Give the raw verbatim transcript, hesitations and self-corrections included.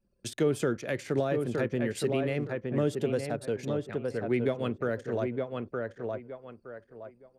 Just go search Extra Life and type in your city name. Most of us have social accounts there. We've got one for Extra Life. We've got one for Extra Life. We've got one for Extra Life.